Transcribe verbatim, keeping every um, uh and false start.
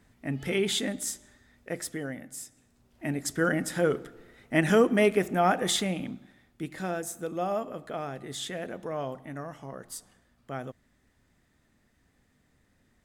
And patience, experience. And experience, hope. And hope maketh not ashamed, because the love of God is shed abroad in our hearts by the